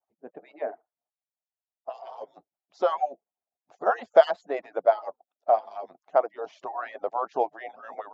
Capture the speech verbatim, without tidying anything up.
Good to be here. Um, so, very fascinated about um, kind of your story in the virtual green room we were